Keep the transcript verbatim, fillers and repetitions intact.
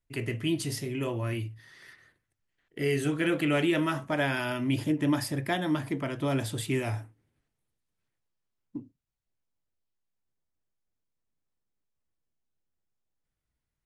que te pinche ese globo ahí. Eh, yo creo que lo haría más para mi gente más cercana, más que para toda la sociedad.